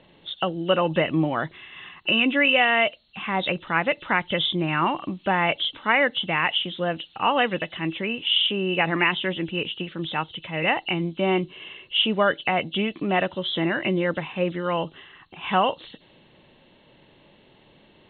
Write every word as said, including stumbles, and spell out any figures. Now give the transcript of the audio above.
a little bit more. Andrea has a private practice now, but prior to that, she's lived all over the country. She got her master's and P H D from South Dakota, and then she worked at Duke Medical Center in their behavioral health.